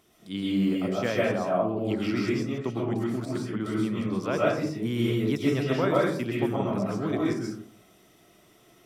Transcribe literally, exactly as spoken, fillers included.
и общаемся о их жизни, чтобы быть в курсе плюс-минус до записи. И если не ошибаюсь, в телефонном разговоре ты